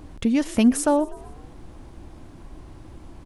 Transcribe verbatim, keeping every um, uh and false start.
Do you think so?